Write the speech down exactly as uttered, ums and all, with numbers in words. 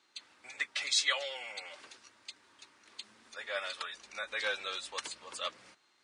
Indication. That guy knows what he's. That guy knows what's what's up.